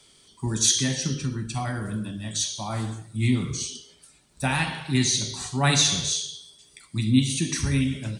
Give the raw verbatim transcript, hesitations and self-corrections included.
who are scheduled to retire in the next five years. That is a crisis. We need to train